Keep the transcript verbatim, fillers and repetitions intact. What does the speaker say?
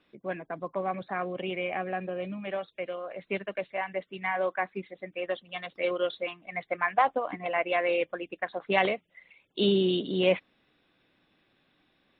bueno, tampoco vamos a aburrir eh, hablando de números, pero es cierto que se han destinado casi sesenta y dos millones de euros en, en este mandato, en el área de políticas sociales, y, y es